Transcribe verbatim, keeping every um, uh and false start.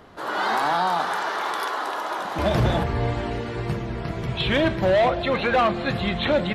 啊，学佛就是让自己彻底。